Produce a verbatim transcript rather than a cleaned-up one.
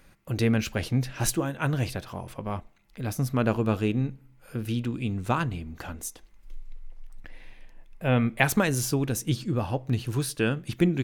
Und dementsprechend hast du ein Anrecht darauf. Aber lass uns mal darüber reden, wie du ihn wahrnehmen kannst. Ähm, erstmal ist es so, dass ich überhaupt nicht wusste, ich bin